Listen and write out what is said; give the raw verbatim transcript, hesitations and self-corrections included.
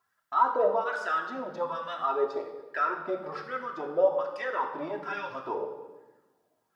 આ તહેવાર સાંજે ઉજવવામાં આવે છે કારણ કે કૃષ્ણનો જન્મ મધ્યરાત્રિએ થયો હતો.